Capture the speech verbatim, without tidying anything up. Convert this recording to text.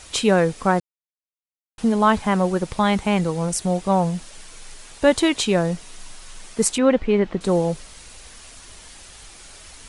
Chio cried, a light hammer with a pliant handle on a small gong. Bertuccio. The steward appeared at the door.